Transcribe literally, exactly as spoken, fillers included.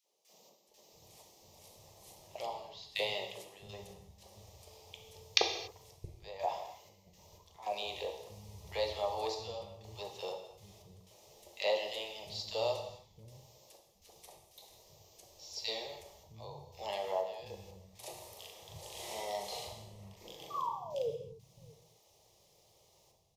I don't understand, really. Yeah, I need to raise my voice up with the editing and stuff soon, oh, whenever I do it. And